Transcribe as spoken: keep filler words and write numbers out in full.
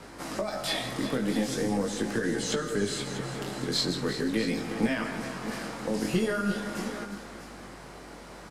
But you put it against a more superior surface, this is what you're getting. Now, over here,